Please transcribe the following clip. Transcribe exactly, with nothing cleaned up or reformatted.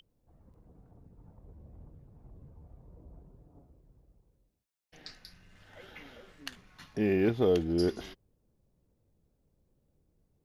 Yeah, it's all good.